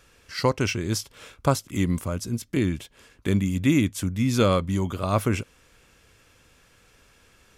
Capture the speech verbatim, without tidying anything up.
schottische ist, passt ebenfalls ins Bild. Denn die Idee zu dieser biografisch